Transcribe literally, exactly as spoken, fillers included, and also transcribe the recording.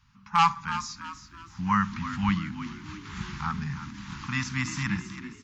prophets who were before you. Amen. Please be seated.